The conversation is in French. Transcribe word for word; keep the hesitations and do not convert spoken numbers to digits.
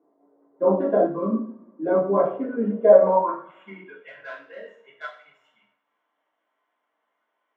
Dans cet album, la voix chirurgicalement modifiée de Hernandez est appréciée.